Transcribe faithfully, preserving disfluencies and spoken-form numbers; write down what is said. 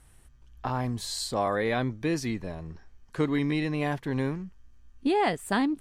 I'm sorry, I'm busy then. Could we meet in the afternoon? Yes, I'm